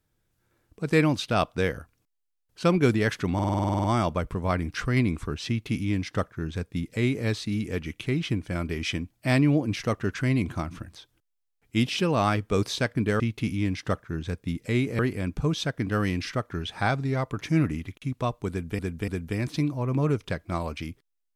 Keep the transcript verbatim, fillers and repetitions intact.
But they don't stop there. Some go the extra mile by providing training for C T E instructors at the A S E Education Foundation Annual Instructor Training Conference. Each July, both secondary C T E instructors at the A S E and post-secondary instructors have the opportunity to keep up with advancing automotive technology